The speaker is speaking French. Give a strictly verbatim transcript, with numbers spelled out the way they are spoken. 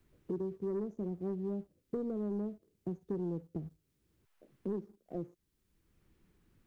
Et donc finalement, ça la renvoie énormément à ce qu'elle n'est pas. Oui,